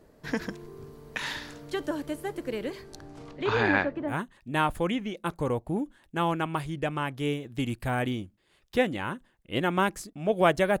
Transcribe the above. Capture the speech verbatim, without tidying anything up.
na borithi akoroku na ona mahinda mangĩ thirikari. Kenya ina max mũgwanja